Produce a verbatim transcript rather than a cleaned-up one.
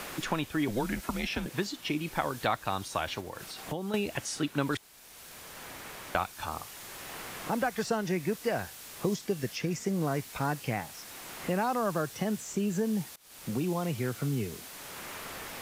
twenty-three award information, visit j d power dot com slash awards. Only at sleep number dot com. I'm Doctor Sanjay Gupta, host of the Chasing Life podcast. In honor of our tenth season, we want to hear from you.